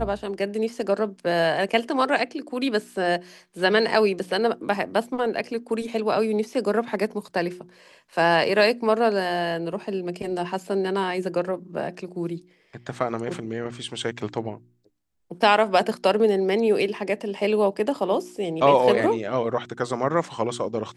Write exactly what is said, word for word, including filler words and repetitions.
عشان بجد نفسي اجرب. آه، انا اكلت مره اكل كوري بس آه، زمان قوي. بس انا بح- بسمع ان الاكل الكوري حلو قوي ونفسي اجرب حاجات مختلفه. فايه رايك مره ل- نروح المكان ده؟ حاسه ان انا عايزه اجرب اكل كوري. اتفقنا مية في المية، مفيش مشاكل طبعا. وتعرف بقى تختار من المنيو ايه الحاجات الحلوه وكده، خلاص يعني بقيت اه اه خبره. يعني اه رحت كذا مرة فخلاص اقدر